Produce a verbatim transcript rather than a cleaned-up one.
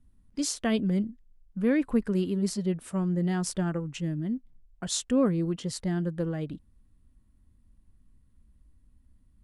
This statement very quickly elicited from the now startled German a story which astounded the lady.